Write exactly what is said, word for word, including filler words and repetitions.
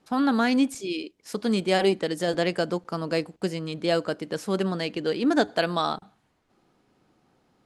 そんな毎日外に出歩いたら、じゃあ誰かどっかの外国人に出会うかって言ったらそうでもないけど、今だったらまあ、